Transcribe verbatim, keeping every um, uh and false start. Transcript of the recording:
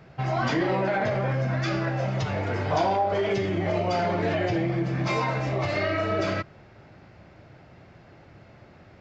You don't have to call me when you need.